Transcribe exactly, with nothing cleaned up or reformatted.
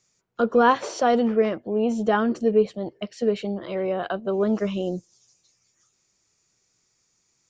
A glass-sided ramp leads down to the basement exhibition area of the Lingerhain.